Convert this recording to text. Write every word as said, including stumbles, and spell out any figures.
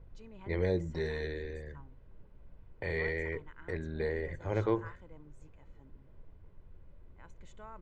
جماد آه آه ال هقول لك اهو.